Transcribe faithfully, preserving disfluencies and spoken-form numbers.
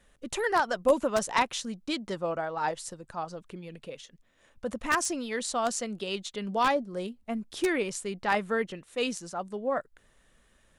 It turned out that both of us actually did devote our lives to the cause of communication, but the passing years saw us engaged in widely and curiously divergent phases of the work.